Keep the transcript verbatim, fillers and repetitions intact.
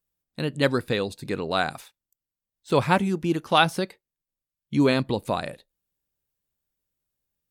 and it never fails to get a laugh. So how do you beat a classic? You amplify it.